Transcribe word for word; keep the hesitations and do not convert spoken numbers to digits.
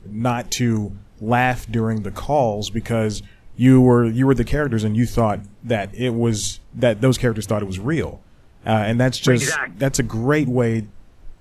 not to laugh during the calls because you were you were the characters and you thought that it was that those characters thought it was real, uh, and that's just exactly. that's a great way